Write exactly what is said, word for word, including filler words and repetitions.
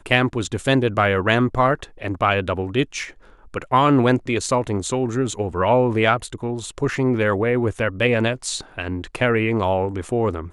Camp was defended by a rampart and by a double ditch, but on went the assaulting soldiers over all the obstacles, pushing their way with their bayonets and carrying all before them.